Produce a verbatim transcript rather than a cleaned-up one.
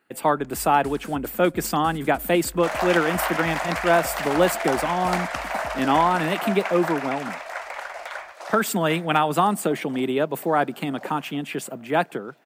It's hard to decide which one to focus on. You've got Facebook, Twitter, Instagram, Pinterest. The list goes on and on, and it can get overwhelming. Personally, when I was on social media, before I became a conscientious objector,